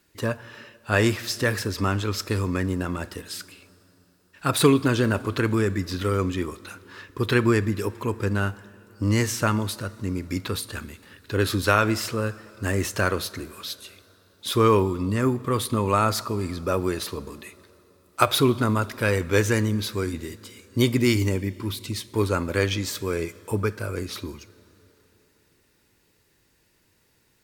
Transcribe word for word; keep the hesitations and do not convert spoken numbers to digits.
a ich vzťah sa z manželského mení na materský. Absolútna žena potrebuje byť zdrojom života. Potrebuje byť obklopená nesamostatnými bytosťami, ktoré sú závislé na jej starostlivosti. Svojou neúprosnou láskou ich zbavuje slobody. Absolútna matka je väzením svojich detí. Nikdy ich nevypustí spoza mreží svojej obetavej služby.